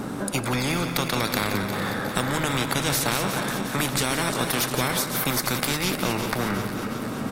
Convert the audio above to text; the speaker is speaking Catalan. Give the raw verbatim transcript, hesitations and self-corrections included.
i bulliu tota la carn, amb una mica de sal, mitja hora o tres quarts fins que quedi al punt.